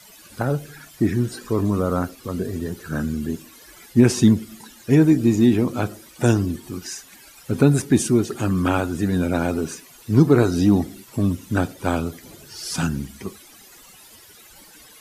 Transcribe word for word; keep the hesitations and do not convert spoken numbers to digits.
E Gilles se formulará quando ele é grande. E assim, eu desejo a tantos, a tantas pessoas amadas e veneradas no Brasil, um Natal santo.